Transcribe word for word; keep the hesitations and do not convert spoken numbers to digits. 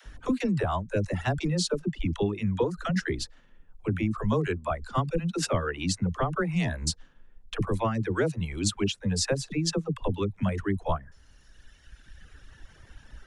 Who can doubt that the happiness of the people in both countries would be promoted by competent authorities in the proper hands to provide the revenues which the necessities of the public might require?